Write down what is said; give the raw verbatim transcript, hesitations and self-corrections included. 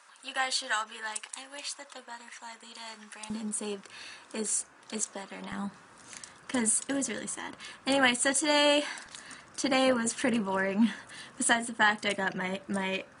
You guys should all be like, I wish that the butterfly Lita and Brandon saved is is better now. Because it was really sad. Anyway, so today, today was pretty boring. Besides the fact I got my, my